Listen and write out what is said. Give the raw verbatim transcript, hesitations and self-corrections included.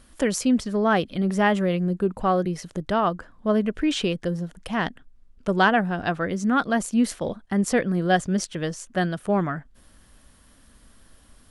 Authors seem to delight in exaggerating the good qualities of the dog, while they depreciate those of the cat. The latter, however, is not less useful, and certainly less mischievous, than the former.